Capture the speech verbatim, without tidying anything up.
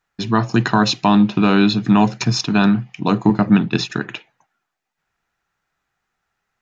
These roughly correspond to those of North Kesteven local government district.